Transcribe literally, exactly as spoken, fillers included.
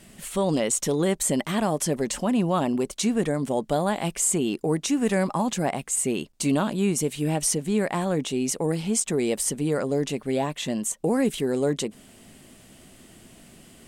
Fullness to lips in adults over twenty-one with Juvederm Volbella X C or Juvederm Ultra X C. Do not use if you have severe allergies or a history of severe allergic reactions, or if you're allergic.